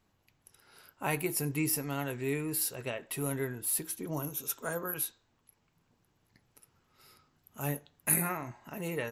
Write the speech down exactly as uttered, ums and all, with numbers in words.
I get some decent amount of views. I got two hundred sixty-one subscribers. I I need a